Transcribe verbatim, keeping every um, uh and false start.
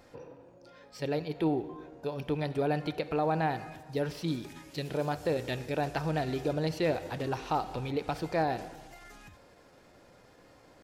Selain itu, keuntungan jualan tiket perlawanan, jersey, cenderamata dan geran tahunan Liga Malaysia adalah hak pemilik pasukan.